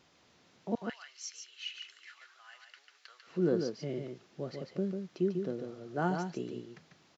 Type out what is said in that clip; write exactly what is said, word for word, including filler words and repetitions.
All I can say is she lived her life to the fullest, and was happened till the last day.